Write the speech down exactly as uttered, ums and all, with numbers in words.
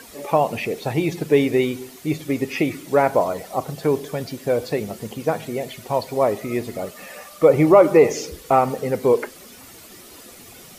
partnership. So he used to be the he used to be the chief rabbi up until twenty thirteen. I think he's actually actually passed away a few years ago. But he wrote this um, in a book.